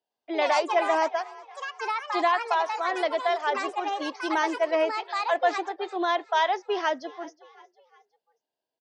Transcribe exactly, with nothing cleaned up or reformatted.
लड़ाई चल रहा था। चिराग पासवान लगातार हाजीपुर सीट की मांग कर रहे थे और पशुपति कुमार पारस भी हाजीपुर